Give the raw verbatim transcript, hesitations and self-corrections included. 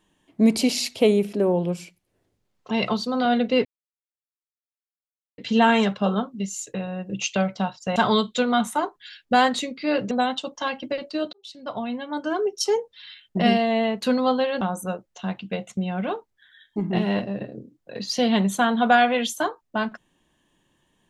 Müthiş keyifli olur. Ay, o zaman öyle bir plan yapalım biz e, üç dört haftaya. Sen unutturmazsan. Ben çünkü daha çok takip ediyordum. Şimdi oynamadığım için Hı hı, e, turnuvaları fazla takip etmiyorum. hı hı. E, şey hani sen haber verirsen ben